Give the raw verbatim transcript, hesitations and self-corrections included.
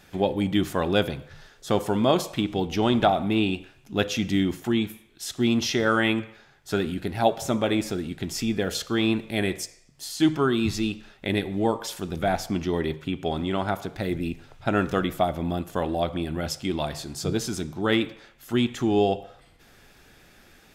what we do for a living. So for most people, join dot me lets you do free screen sharing so that you can help somebody, so that you can see their screen, and it's super easy and it works for the vast majority of people, and you don't have to pay the one hundred thirty-five dollars a month for a LogMeIn Rescue license. So this is a great free tool